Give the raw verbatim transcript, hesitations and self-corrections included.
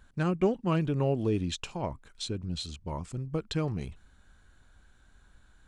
"Now, don't mind an old lady's talk," said Missus Boffin, "but tell me,